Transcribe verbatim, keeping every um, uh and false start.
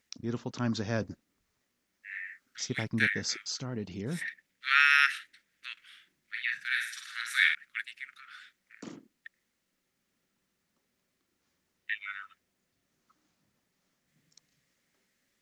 Beautiful times ahead. See if I can get this started here.